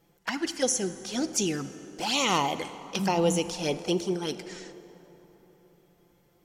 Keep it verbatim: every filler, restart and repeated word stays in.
I would feel so guilty or bad if I was a kid, thinking like,